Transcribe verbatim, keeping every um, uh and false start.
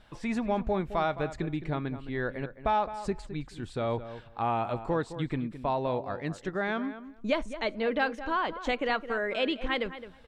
Season one point five, that's going to be coming here in about six weeks or so. Uh, of course, you can follow our Instagram. Yes, at No Dogs Pod. Check it out for any kind of